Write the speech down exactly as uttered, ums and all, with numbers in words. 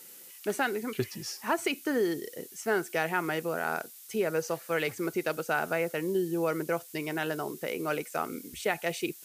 Men sen liksom, här sitter vi svenskar hemma i våra tv-soffor liksom, och tittar på så här, vad heter det, nyår med drottningen eller någonting och liksom käkar chips